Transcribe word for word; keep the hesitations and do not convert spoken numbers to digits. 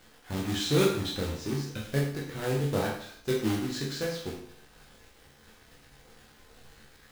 How do circumstances affect the kind of act that will be successful?